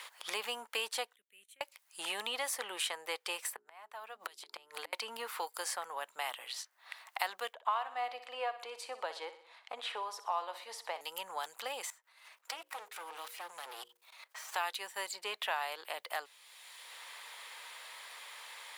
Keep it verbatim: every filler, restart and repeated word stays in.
living paycheck to paycheck? You need a solution that takes the math out of budgeting, letting you focus on what matters. Albert automatically updates your budget and shows all of your spending in one place. Take control of your money. Start your thirty-day trial at Albert.